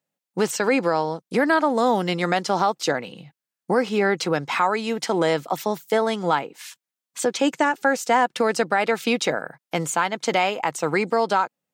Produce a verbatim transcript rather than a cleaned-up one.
With Cerebral, you're not alone in your mental health journey. We're here to empower you to live a fulfilling life. So take that first step towards a brighter future and sign up today at Cerebral dot com.